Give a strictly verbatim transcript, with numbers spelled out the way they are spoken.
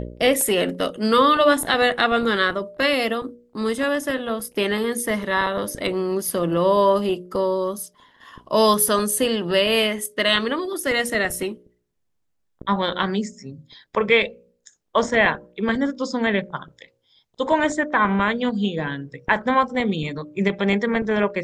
Es cierto, no lo vas a ver abandonado, pero muchas veces los tienen encerrados en zoológicos o son silvestres. A mí no me gustaría ser así. Ah, bueno, a mí sí. Porque, o sea, imagínate tú son un elefante. Tú con ese tamaño gigante, a ti no vas a tener miedo, independientemente de lo que